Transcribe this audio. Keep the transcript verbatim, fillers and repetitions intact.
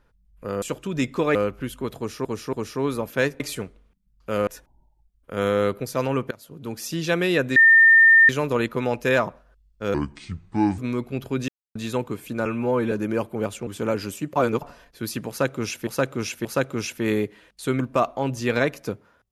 euh, surtout des corrections euh, plus qu'autre chose, autre chose en fait, corrections euh, euh, concernant le perso. Donc si jamais il y a des gens dans les commentaires euh, euh, qui peuvent me contredire en disant que finalement il a des meilleures conversions que cela, je suis pas un autre. C'est aussi pour ça que je fais pour ça que je fais pour ça que je fais ce pas en direct.